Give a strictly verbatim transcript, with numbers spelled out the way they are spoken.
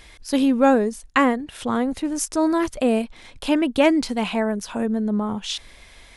So he rose and, flying through the still night air, came again to the heron's home in the marsh.